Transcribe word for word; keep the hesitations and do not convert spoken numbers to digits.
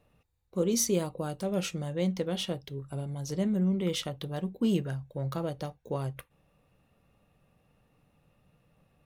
Polisi yakwata abashuma b'ente bashatu abamazire emirundi eshatu barikwiba kwonka batakukwatwa.